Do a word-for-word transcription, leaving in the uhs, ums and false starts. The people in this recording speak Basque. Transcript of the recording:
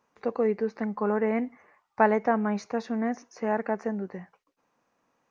Gustuko dituzten koloreen paleta maiztasunez zeharkatzen dute.